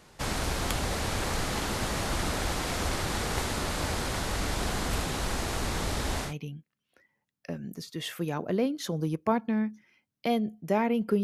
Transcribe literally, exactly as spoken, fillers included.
Um, dus, dus voor jou alleen, zonder je partner. En daarin kun je